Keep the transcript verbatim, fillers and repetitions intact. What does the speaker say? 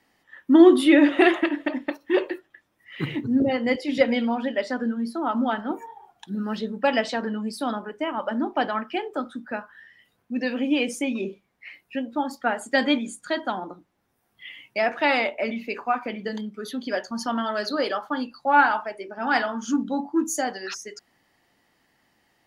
Mon Dieu! N'as-tu jamais mangé de la chair de nourrisson? Ah, moi, non. Ne mangez-vous pas de la chair de nourrisson en Angleterre? Ah, bah non, pas dans le Kent, en tout cas. Vous devriez essayer. Je ne pense pas. C'est un délice, très tendre. Et après, elle lui fait croire qu'elle lui donne une potion qui va le transformer en oiseau et l'enfant y croit, en fait. Et vraiment, elle en joue beaucoup de ça, de ces trucs.